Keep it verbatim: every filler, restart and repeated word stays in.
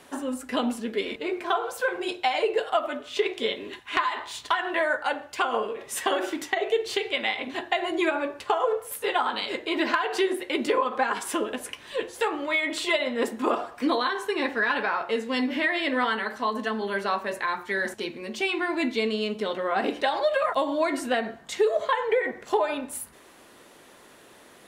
this comes to be. It comes from the egg of a chicken hatched under a toad. So if you take a chicken egg and then you have a toad sit on it, it hatches into a basilisk. Some weird shit in this book. And the last thing I forgot about is when Harry and Ron are called to Dumbledore's office after escaping the chamber with Ginny and Gilderoy, Dumbledore awards them two hundred points